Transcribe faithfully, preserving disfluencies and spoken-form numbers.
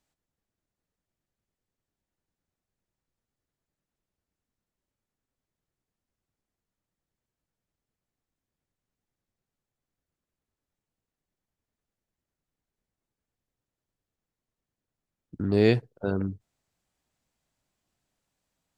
Nee, ähm,